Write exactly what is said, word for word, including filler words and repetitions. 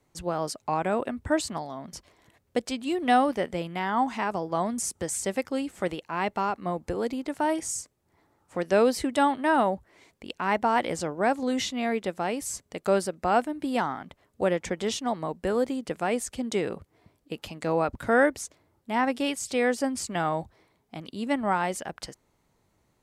as well as auto and personal loans. But did you know that they now have a loan specifically for the iBot mobility device? For those who don't know, the iBot is a revolutionary device that goes above and beyond what a traditional mobility device can do. It can go up curbs, navigate stairs and snow, and even rise up to